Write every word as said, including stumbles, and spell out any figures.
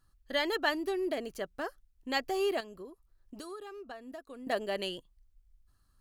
రణబంధుండనిచెప్ప నతైఱఁగు దూరంబఁదకుండంగనే